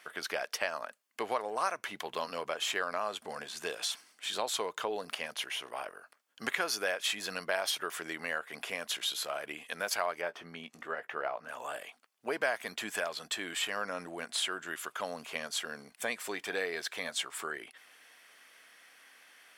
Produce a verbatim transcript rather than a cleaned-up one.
America's Got Talent. But what a lot of people don't know about Sharon Osbourne is this. She's also a colon cancer survivor. And because of that, she's an ambassador for the American Cancer Society, and that's how I got to meet and direct her out in L A. Way back in two thousand two, Sharon underwent surgery for colon cancer and thankfully today is cancer-free.